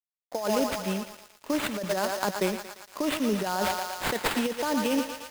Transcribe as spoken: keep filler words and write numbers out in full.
college ਦੀ ਖੁਸ਼ਵੱਜਾ ਅਤੇ ਖੁਸ਼ਮਿਜ਼ਾਜ ਸ਼ਖਸੀਅਤਾਂ ਦੇ